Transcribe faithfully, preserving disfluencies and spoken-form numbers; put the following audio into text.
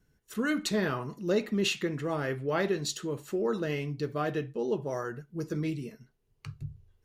Through town, Lake Michigan Drive widens to a four-lane divided boulevard with a median.